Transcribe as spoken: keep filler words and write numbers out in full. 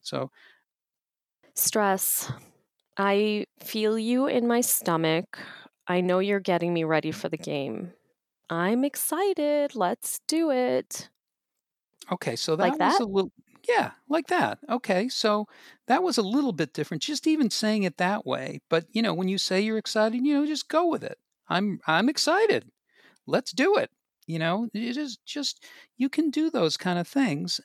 So stress. I feel you in my stomach. I know you're getting me ready for the game. I'm excited. Let's do it. Okay, so that, like that? was a little, yeah, like that. Okay, so that was a little bit different, just even saying it that way. But, you know, when you say you're excited, you know, just go with it. I'm I'm excited. Let's do it. You know, it is just, you can do those kind of things.